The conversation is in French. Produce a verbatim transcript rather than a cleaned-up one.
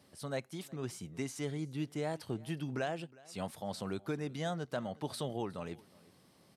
Son actif, mais aussi des séries, du théâtre, du doublage. Si en France on le connaît bien, notamment pour son rôle dans les